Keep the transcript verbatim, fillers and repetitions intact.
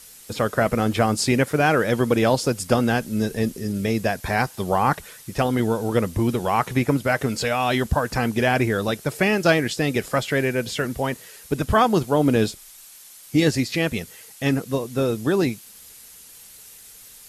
Start crapping on John Cena for that, or everybody else that's done that and, and, and made that path. The Rock, you telling me we're, we're going to boo The Rock if he comes back and say, oh, you're part-time, get out of here. Like, the fans, I understand, get frustrated at a certain point, but the problem with Roman is he is he's champion, and the the really